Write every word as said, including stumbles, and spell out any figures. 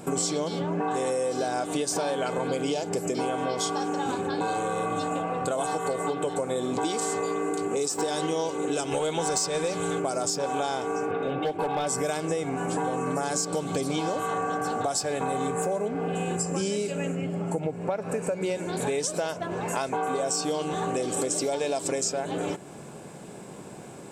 de la fiesta de la romería que teníamos eh, trabajo conjunto con el D I F. Este año la movemos de sede para hacerla un poco más grande y con más contenido. Va a ser en el Inforum, y como parte también de esta ampliación del Festival de la Fresa,